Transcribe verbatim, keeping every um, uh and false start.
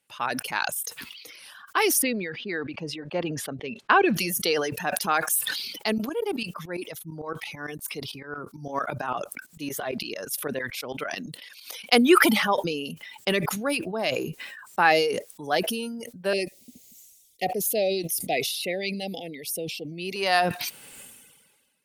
podcast. I assume you're here because you're getting something out of these daily pep talks. And wouldn't it be great if more parents could hear more about these ideas for their children? And you can help me in a great way by liking the episodes, by sharing them on your social media,